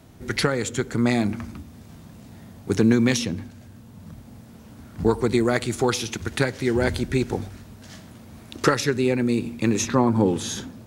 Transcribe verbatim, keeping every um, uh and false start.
Petraeus took command with a new mission: work with the Iraqi forces to protect the Iraqi people, pressure the enemy in its strongholds,